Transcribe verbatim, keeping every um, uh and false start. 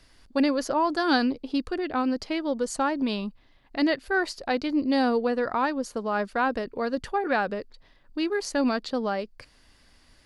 When it was all done, he put it on the table beside me, and at first I didn't know whether I was the live rabbit or the toy rabbit. We were so much alike.